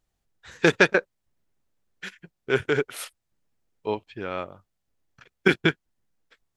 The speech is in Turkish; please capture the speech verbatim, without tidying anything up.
Of ya.